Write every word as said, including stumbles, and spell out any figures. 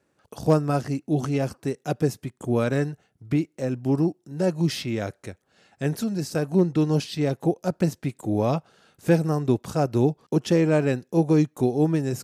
Juan Mari Uriarte Apezpikuaren bi helburu nagusiak. Entzun dezagun Donostiako Apezpikua, Fernando Prado, otsailaren ogoiko omenez